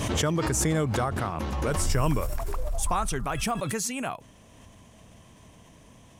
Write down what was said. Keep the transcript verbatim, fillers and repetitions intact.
Chumba Casino dot com. Let's chumba. Sponsored by Chumba Casino.